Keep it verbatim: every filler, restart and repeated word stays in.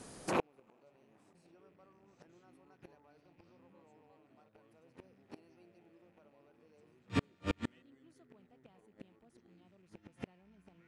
¿Cómo se portan ellos? Si yo me paro en una zona que le aparezca un punto rojo, luego me marcan, ¿sabes qué? Tienes veinte minutos para moverte de ahí. Él incluso cuenta que hace tiempo a su cuñado lo secuestraron en San Luis